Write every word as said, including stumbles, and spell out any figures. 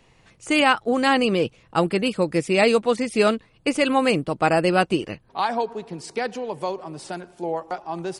sea unánime, aunque dijo que si hay oposición, es el momento para debatir.